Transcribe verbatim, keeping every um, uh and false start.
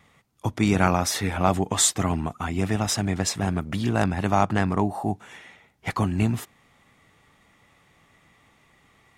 Opírala si hlavu o strom a jevila se mi ve svém bílém hedvábném rouchu jako nymf.